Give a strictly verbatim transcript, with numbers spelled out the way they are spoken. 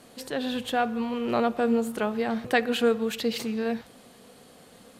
Myślę, że życzyłabym mu no, na pewno zdrowia, tego, żeby był szczęśliwy.